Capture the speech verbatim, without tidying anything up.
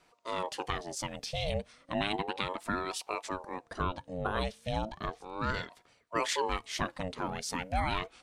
In two thousand seventeen, Amanda began a various spiritual group called My Field of Rev, where she met Shakuntala Siberia,